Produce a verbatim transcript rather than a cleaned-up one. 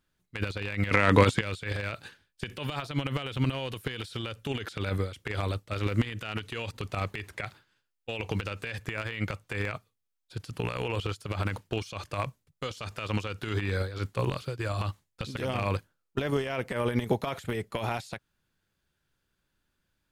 miten se jengi reagoi siellä siihen. Ja sitten on vähän semmoinen väli, semmoinen outo fiilis silleen, että tuliko se levy edes pihalle, tai silleen, että mihin tämä nyt johtui, tämä pitkä polku, mitä tehtiin ja hinkattiin, ja sitten se tulee ulos, ja sitten se vähän niin kuin pussahtaa, pössähtää semmoiseen tyhjiöön, ja sitten ollaan se, että jaha, tässäkin tämä oli. Levyn jälkeen oli niin kuin kaksi viikkoa hässä.